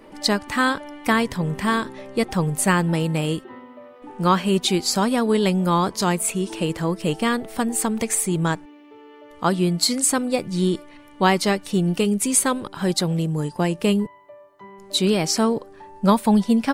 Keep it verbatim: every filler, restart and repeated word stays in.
着他偕同他一同讚美你。我棄絕所有會令我在此祈禱期間分心的事物，我願專心一意，懷着虔敬之心去誦念玫瑰經。主耶穌，我奉獻給